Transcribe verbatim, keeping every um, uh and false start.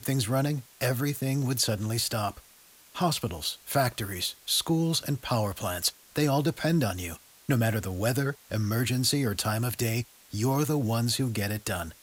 things running, everything would suddenly stop. Hospitals, factories, schools, and power plants, they all depend on you. No matter the weather, emergency, or time of day, you're the ones who get it done.